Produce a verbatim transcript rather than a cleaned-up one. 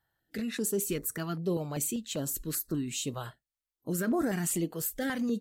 крышу соседского дома, сейчас пустующего. У забора росли кустарники,